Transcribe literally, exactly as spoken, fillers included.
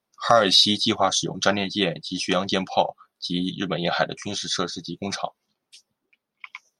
哈尔西计划使用战列舰及巡洋舰炮及日本沿海的军事设施及工厂。